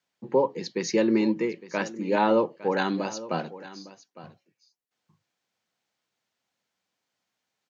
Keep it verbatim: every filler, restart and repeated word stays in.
grupo especialmente castigado por ambas partes.